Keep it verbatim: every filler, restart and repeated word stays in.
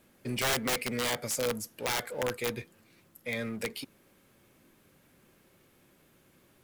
enjoyed making the episodes Black Orchid and the Key.